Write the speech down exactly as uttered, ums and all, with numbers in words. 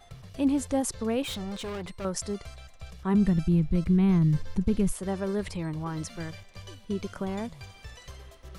In his desperation, George boasted, "I'm gonna be a big man, the biggest that ever lived here in Winesburg," he declared.